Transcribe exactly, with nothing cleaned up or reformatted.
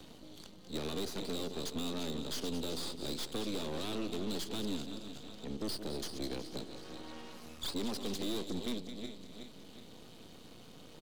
Y a la vez ha quedado plasmada en las ondas la historia oral de una España en busca de su libertad. Si hemos conseguido cumplir